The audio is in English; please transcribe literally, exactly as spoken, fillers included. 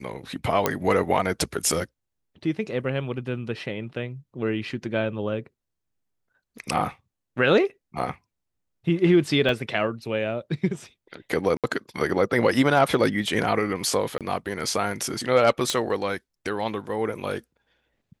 No, he probably would have wanted to protect. Do you think Abraham would have done the Shane thing where you shoot the guy in the leg? Nah. Really? Nah. He he would see it as the coward's way out. Like, look at like, like think about even after like Eugene outed himself and not being a scientist. You know that episode where like they were on the road and like